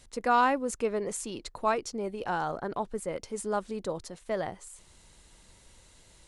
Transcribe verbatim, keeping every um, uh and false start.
Guy was given a seat quite near the Earl and opposite his lovely daughter Phyllis.